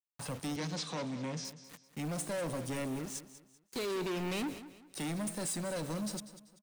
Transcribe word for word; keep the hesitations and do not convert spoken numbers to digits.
Ανθρωποί, γεια σας χόμινες. Είμαστε ο Βαγγέλης και η Ειρήνη και είμαστε σήμερα εδώ να σας